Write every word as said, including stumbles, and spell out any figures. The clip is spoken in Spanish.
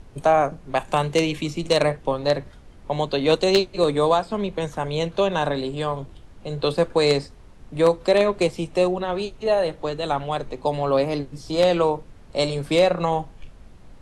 Está bastante difícil de responder. Como te- yo te digo, yo baso mi pensamiento en la religión. Entonces, pues, yo creo que existe una vida después de la muerte, como lo es el cielo, el infierno